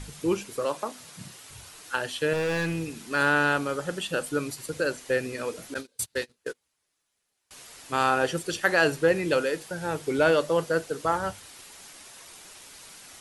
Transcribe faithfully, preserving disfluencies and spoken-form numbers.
شفتوش بصراحة، عشان ما ما بحبش الافلام المسلسلات الاسباني او الافلام الاسباني كده. ما شفتش حاجة اسباني، لو لقيت فيها كلها يعتبر تلات ارباعها